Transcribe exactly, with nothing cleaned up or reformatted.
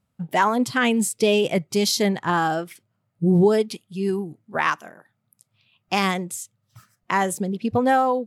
Valentine's Day edition of Would You Rather. And as many people know,